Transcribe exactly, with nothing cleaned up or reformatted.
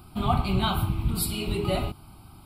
not enough to stay with them.